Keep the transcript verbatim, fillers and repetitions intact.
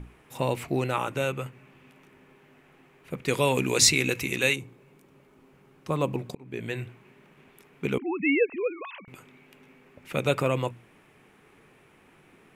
يخافون عذابه، فابتغاء الوسيلة إليه، طلب القرب منه بالعبودية والمحبة. فذكر